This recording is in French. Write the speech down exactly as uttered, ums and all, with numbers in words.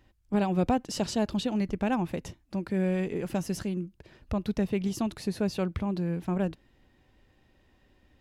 Voilà, on ne va pas chercher à trancher, on n'était pas là en fait. Donc, euh, enfin, ce serait une pente tout à fait glissante, que ce soit sur le plan de... Enfin voilà.